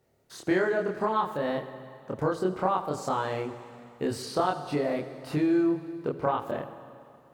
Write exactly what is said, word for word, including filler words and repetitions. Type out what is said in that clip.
Spirit of the prophet, the person prophesying, is subject to the prophet.